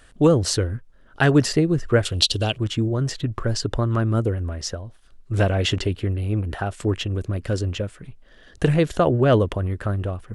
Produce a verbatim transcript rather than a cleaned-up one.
Well, sir, I would say with reference to that which you once did press upon my mother and myself, that I should take your name and have fortune with my cousin Geoffrey, that I have thought well upon your kind offer